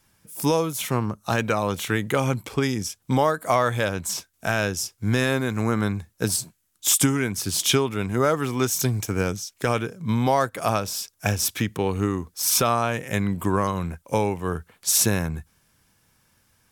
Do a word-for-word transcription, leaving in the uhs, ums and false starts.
flows from idolatry. God, please mark our heads as men and women, as students, as children, whoever's listening to this. God, mark us as people who sigh and groan over sin.